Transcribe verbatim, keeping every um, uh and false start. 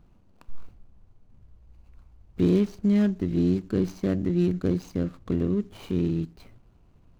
песня двигайся двигайся включить